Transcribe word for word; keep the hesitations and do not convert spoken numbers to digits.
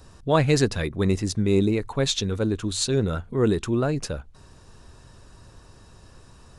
Why hesitate when it is merely a question of a little sooner or a little later?